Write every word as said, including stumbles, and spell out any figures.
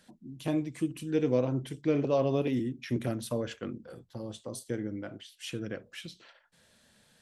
Kendi kültürleri var. Hani Türklerle de araları iyi. Çünkü hani savaş gö- savaşta asker göndermişiz. Bir şeyler yapmışız.